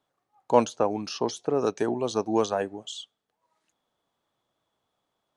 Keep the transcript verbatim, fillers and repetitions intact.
Consta un sostre de teules a dues aigües.